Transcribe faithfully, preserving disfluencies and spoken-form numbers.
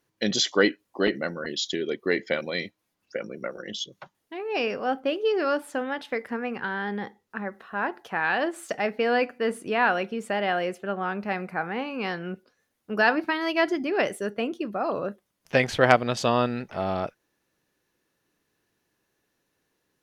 and just great, great memories too, like great family, family memories. All right. Well, thank you both so much for coming on our podcast. I feel like this, yeah, like you said, Allie, it's been a long time coming, and I'm glad we finally got to do it. So thank you both. Thanks for having us on. Uh,